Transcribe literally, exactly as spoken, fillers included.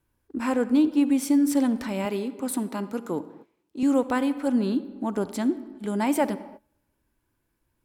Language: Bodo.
भारतनि गिबिसिन सोलोंथाइयारि फसंथानफोरखौ इउर'पारिफोरनि मददजों लुनाय जादों।